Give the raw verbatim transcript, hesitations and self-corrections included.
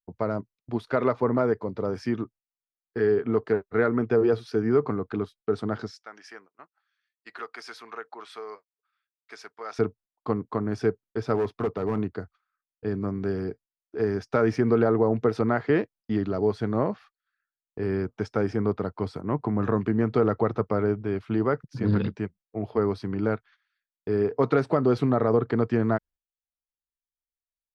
para buscar la forma de contradecir, eh, lo que realmente había sucedido con lo que los personajes están diciendo, ¿no? Y creo que ese es un recurso que se puede hacer con con ese esa voz protagónica, en donde, eh, está diciéndole algo a un personaje y la voz en off, eh, te está diciendo otra cosa, ¿no? Como el rompimiento de la cuarta pared de Fleabag, siento que Ujú. tiene un juego similar. Eh, otra es cuando es un narrador que no tiene nada